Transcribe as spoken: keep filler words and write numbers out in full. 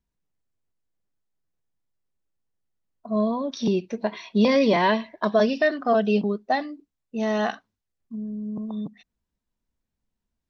Oh gitu Kak. Iya ya, apalagi kan kalau di hutan ya, hmm,